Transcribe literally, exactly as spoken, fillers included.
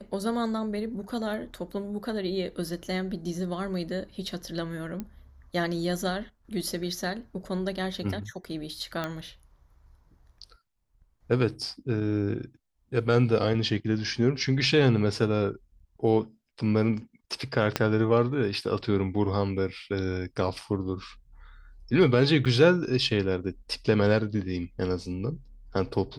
O zamandan beri bu kadar toplumu bu kadar iyi özetleyen bir dizi var mıydı hiç hatırlamıyorum. Yani yazar Gülse Birsel bu konuda Hı gerçekten hı. çok iyi bir iş çıkarmış. Evet. eee, ya ben de aynı şekilde düşünüyorum. Çünkü şey hani mesela o bunların tipik karakterleri vardı ya işte atıyorum Burhan'dır, eee Gaffur'dur. Değil mi? Bence güzel e, şeylerdi. Tiplemeler dediğim en azından. Hani